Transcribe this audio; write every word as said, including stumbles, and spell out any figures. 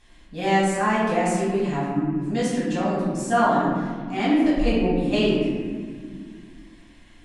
Yes, I guess he would have him if Mister Jones will sell him, and if the pig will behave.